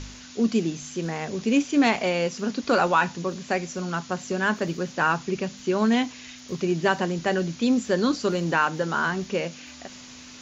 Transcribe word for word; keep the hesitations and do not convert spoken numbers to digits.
Utilissime, utilissime e soprattutto la whiteboard, sai che sono un'appassionata di questa applicazione utilizzata all'interno di Teams, non solo in D A D ma anche